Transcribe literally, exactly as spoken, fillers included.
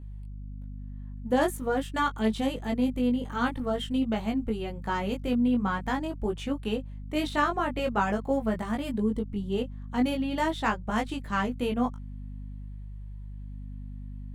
દસ વર્ષના અજય અને તેની આઠ વર્ષની બહેન પ્રિયંકાએ તેમની માતાને પૂછ્યું કે તે શા માટે બાળકો વધારે દૂધ પીએ અને લીલા શાકભાજી ખાય તેનો